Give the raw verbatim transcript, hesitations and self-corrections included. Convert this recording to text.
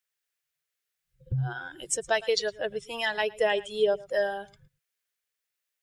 Uh, it's a package of everything. I like the idea of the